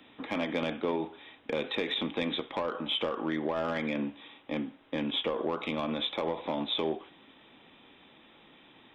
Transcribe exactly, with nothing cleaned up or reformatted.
we're kind of going to go uh, take some things apart and start rewiring and, and, and start working on this telephone. So